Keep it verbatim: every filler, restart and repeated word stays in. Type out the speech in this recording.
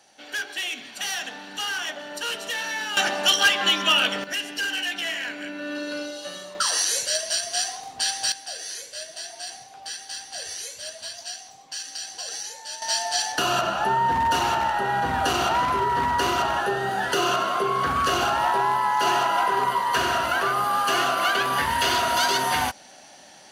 fifteen, ten, five, touchdown! The lightning bug has done it again!